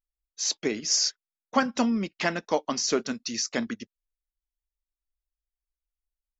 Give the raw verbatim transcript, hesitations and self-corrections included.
space, quantum mechanical uncertainties can be